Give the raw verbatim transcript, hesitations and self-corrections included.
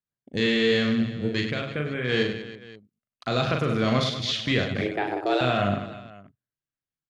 אמ, ובעיקר כזה, הלחץ הזה ממש השפיע, נגיד ככה, כל ה...